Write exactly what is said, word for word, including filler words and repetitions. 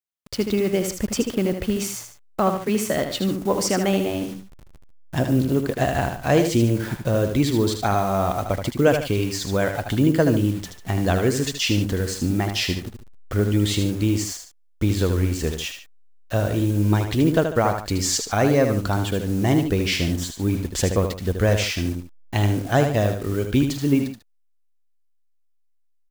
to do this particular piece of research, and what was your main aim? Um, look, uh, I think uh, this was a, a particular case where a clinical need and a research interest matched, producing this piece of research. Uh, in my clinical practice, I have encountered many patients with psychotic depression, and I have repeatedly